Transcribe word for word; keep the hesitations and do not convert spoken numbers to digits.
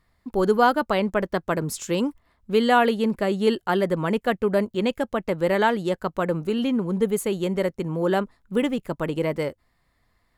பொதுவாக பயன்படுத்தப்படும் ஸ்ட்ரிங், வில்லாளியின் கையில் அல்லது மணிக்கட்டுடன் இணைக்கப்பட்ட விரலால் இயக்கப்படும் வில்லின் உந்துவிசை இயந்திரத்தின் மூலம் விடுவிக்கப்படுகிறது.